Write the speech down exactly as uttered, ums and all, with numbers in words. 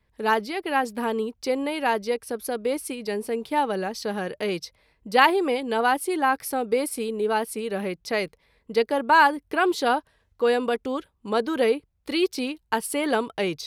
राज्यक राजधानी चेन्नई राज्यक सबसँ बेसी जनसंख्या वला शहर अछि जाहिमे नवासी लाखसँ बेसी निवासी रहैत छथि, जकर बाद क्रमशः कोयंबटूर, मदुरै, त्रिची आ सेलम अछि।